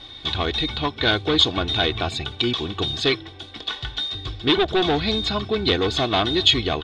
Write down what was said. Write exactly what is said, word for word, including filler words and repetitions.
台 TikTok 嘅歸屬問題達成基本共識。美國國務卿參觀耶路撒冷一處由